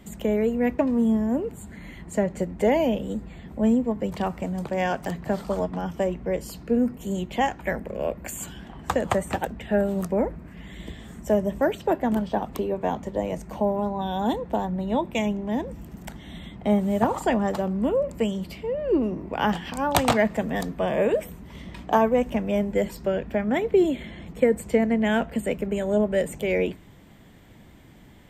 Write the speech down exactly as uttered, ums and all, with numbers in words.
Scary Recommends. So today we will be talking about a couple of my favorite spooky chapter books. So this October. So the first book I'm going to talk to you about today is Coraline by Neil Gaiman. And it also has a movie too. I highly recommend both. I recommend this book for maybe kids ten and up because it can be a little bit scary.